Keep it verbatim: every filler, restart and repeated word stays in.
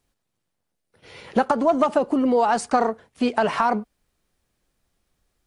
لقد وظف كل معسكر في الحرب